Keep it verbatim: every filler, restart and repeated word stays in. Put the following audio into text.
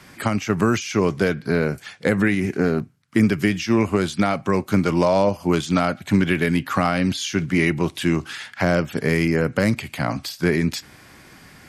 controversial that uh, every uh, individual who has not broken the law, who has not committed any crimes, should be able to have a uh, bank account. The